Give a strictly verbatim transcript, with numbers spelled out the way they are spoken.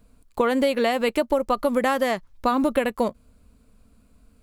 குழந்தைகளை வைக்கப் போர் பக்கம் விடாத, பாம்பு கிடக்கும்.